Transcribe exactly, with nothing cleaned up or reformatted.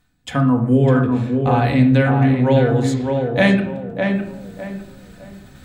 Turner Ward uh, in their uh, new in roles. Their new roles. And, and